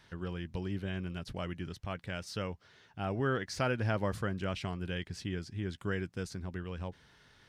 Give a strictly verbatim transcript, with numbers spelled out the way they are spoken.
I really believe in, and that's why we do this podcast. So uh, we're excited to have our friend Josh on today because he is he is great at this, and he'll be really helpful.